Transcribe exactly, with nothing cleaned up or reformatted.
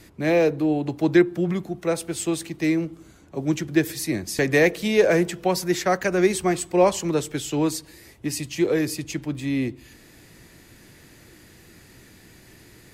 né, do, do poder público para as pessoas que tenham algum tipo de deficiência. A ideia é que a gente possa deixar cada vez mais próximo das pessoas esse, esse tipo de